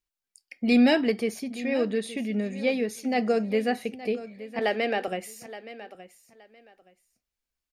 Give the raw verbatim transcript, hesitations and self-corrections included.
L'immeuble était situé au-dessus d'une vieille synagogue désaffectée, à la même adresse.